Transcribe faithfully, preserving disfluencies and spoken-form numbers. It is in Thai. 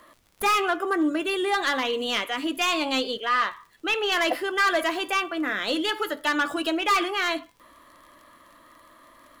แจ้งแล้วก็มันไม่ได้เรื่องอะไรเนี่ยจะให้แจ้งยังไงอีกล่ะไม่มีอะไรคืบหน้าเลยจะให้แจ้งไปไหนเรียกผู้จัดการมาคุยกันไม่ได้หรือไง